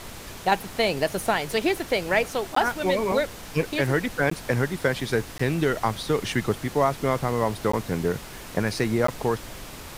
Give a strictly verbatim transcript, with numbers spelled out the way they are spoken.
That's the thing. That's a sign. So here's the thing, right? So us women, well, well, we're... In her defense, in her defense, she said, Tinder, I'm still... Because people ask me all the time if I'm still on Tinder. And I say, yeah, of course.